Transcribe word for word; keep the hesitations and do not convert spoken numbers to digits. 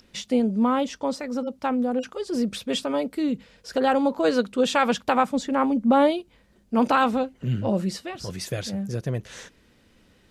estende mais, consegues adaptar melhor as coisas e percebes também que, se calhar, uma coisa que tu achavas que estava a funcionar muito bem, não estava, uhum. ou vice-versa. Ou vice-versa, é. Exatamente.